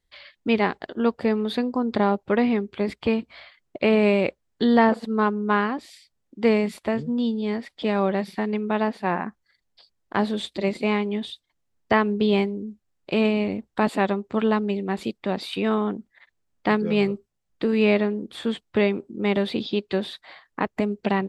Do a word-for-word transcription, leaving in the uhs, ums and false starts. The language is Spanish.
Mira, lo que hemos encontrado, por ejemplo, es que eh, las mamás de estas ¿Sí? niñas que ahora están embarazadas a sus trece años también eh, pasaron por la misma situación, también Claro. tuvieron sus primeros hijitos a temprana